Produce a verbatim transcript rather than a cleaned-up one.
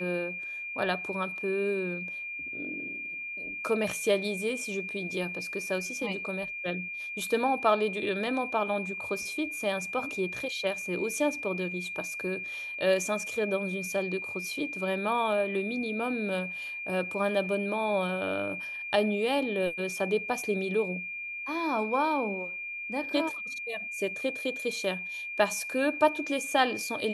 heu, voilà, pour un peu, mmh, commercialiser, si je puis dire, parce que ça aussi, c'est du Ouais. commercial. Justement, on parlait du même en parlant du CrossFit, c'est un sport Mmh. qui est très cher. C'est aussi un sport de riche parce que, heu, s'inscrire dans une salle de CrossFit, vraiment, heu, le minimum, heu heu, pour un abonnement, heu, annuel, heu, ça dépasse les mille euros. Ah waouh! Très, D'accord. très cher. C'est très, très, très cher parce que pas toutes les salles sont